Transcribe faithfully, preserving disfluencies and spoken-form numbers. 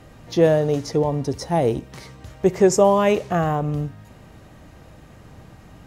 journey to undertake, because I am